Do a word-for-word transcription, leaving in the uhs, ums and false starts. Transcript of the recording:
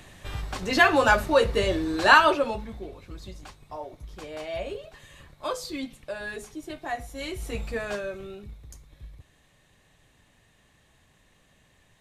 Déjà, mon afro était largement plus court. Je me suis dit, ok. Ensuite, euh, ce qui s'est passé, c'est que...